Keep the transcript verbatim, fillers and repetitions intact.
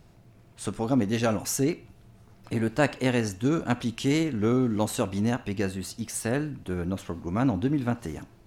Ce programme est déjà lancé et le T A C R S deux impliquait le lanceur binaire Pegasus X L de Northrop Grumman en deux mille vingt et un.